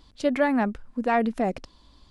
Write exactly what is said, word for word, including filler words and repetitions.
She had rung up without effect.